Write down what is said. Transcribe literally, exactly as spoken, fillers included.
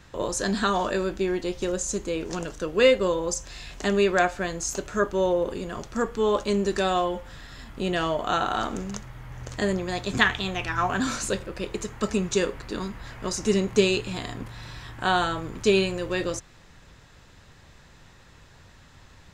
and how it would be ridiculous to date one of the Wiggles, and we referenced the purple, you know, purple indigo, you know, um, and then you were like, it's not indigo, and I was like, okay, it's a fucking joke, dude. We also didn't date him, um, dating the Wiggles.